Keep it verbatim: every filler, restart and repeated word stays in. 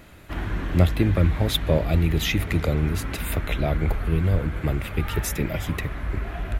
Nachdem beim Hausbau einiges schiefgegangen ist, verklagen Corinna und Manfred jetzt den Architekten.